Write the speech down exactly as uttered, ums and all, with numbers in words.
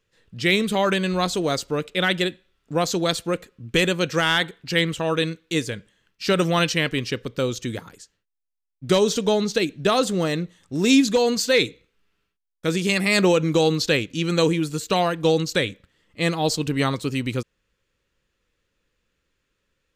James Harden and Russell Westbrook, and I get it, Russell Westbrook, bit of a drag. James Harden isn't. Should have won a championship with those two guys. Goes to Golden State, does win, leaves Golden State because he can't handle it in Golden State, even though he was the star at Golden State. And also, to be honest with you, because